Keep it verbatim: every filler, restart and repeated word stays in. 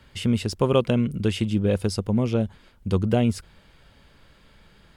Przenosimy się z powrotem do siedziby F S O Pomorze, do Gdańska.